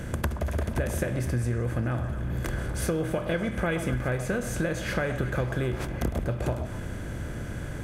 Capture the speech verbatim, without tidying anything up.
Let's set this to zero for now. So for every price in prices, let's try to calculate the pot.